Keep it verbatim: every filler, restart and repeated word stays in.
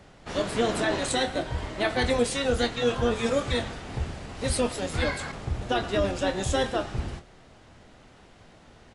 Чтобы сделать сальто сальто, необходимо сильно закинуть ноги и руки и, собственно, сделать. Итак, делаем заднее сальто.